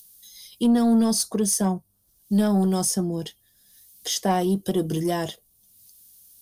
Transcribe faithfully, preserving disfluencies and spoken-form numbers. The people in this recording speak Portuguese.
E não o nosso coração, não o nosso amor, que está aí para brilhar